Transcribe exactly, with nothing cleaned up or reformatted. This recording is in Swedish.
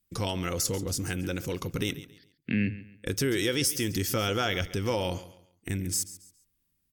kamera och såg vad som hände när folk hoppade in. Mm. Jag tror, jag visste ju inte i förväg att det var en